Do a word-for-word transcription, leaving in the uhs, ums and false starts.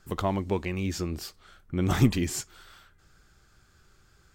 of a comic book in Eason's in the nineties.